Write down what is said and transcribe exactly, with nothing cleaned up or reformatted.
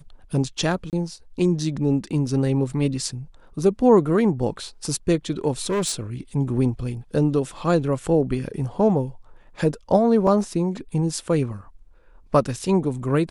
and chaplains indignant in the name of medicine. The poor Green Box, suspected of sorcery in Gwynplaine and of hydrophobia in Homo, had only one thing in its favor, but a thing of great